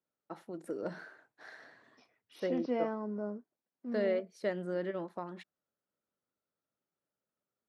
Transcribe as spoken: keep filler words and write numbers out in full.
负责，所是这以就样的，嗯。对，选择这种方式。